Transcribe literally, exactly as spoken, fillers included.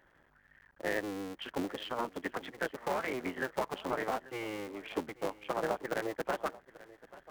Ehm, comunque ci sono tutti precipitati fuori, i vigili del fuoco sono arrivati subito, sono arrivati veramente presto.